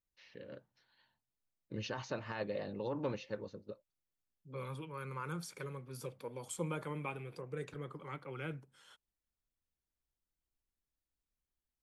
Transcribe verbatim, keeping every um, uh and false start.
مش مش احسن حاجه يعني، الغربه مش حلوه صدق. مظبوط، انا مع نفس كلامك بالظبط والله، خصوصا بقى كمان بعد ما ربنا يكرمك يبقى معاك اولاد.